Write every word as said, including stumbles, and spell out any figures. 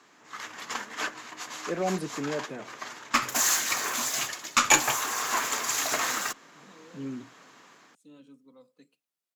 ايه الرمز الكيميائي بتاعه؟ امم